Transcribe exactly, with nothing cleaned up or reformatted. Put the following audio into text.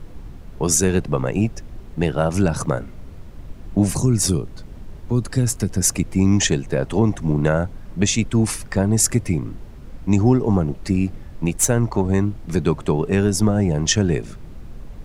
עוזרת במאית מירב לחמן. ובכל זאת, פודקאסט התסקיטים של תיאטרון תמונה בשיתוף כאן הסקטים. ניהול אומנותי ניצן כהן ודוקטור ארז מעיין שלב.